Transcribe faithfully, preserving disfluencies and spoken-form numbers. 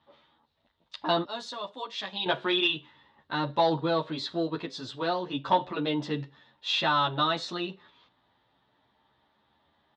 Um, also, I thought Shaheen Afridi uh, bowled well for his four wickets as well. He complemented Shah nicely.